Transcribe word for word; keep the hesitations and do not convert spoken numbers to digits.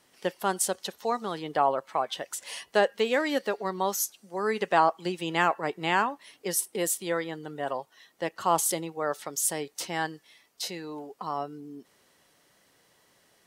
that funds up to four million dollar projects. The, the area that we're most worried about leaving out right now is, is the area in the middle that costs anywhere from, say, ten to um,